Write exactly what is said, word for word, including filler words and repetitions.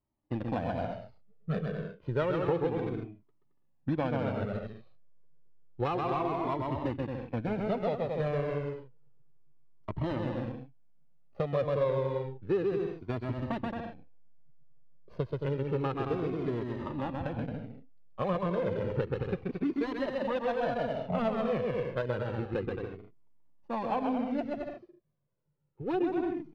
in the plan. He's already broken. Rebound on it. Wow, wow, wow, wow. And then some folks say, apparently, so much so, this, that's a pregnant. Such a thing that came out today said, I'm not pregnant. I don't have my name. He said that, right like that. I don't have my name. Right now, he's pregnant. So, I mean, what is it?